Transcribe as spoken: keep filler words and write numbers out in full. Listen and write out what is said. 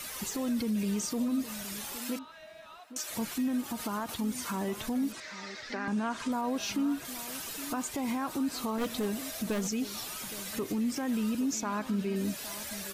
so in den Lesungen mit offenen Erwartungshaltung danach lauschen, was der Herr uns heute über sich für unser Leben sagen will.